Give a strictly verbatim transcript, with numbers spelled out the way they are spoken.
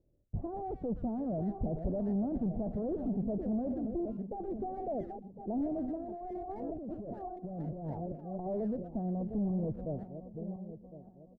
Powerful sirens tested every month in preparation for such an emergency never sounded. Long as nine one one went out all of it simultaneously.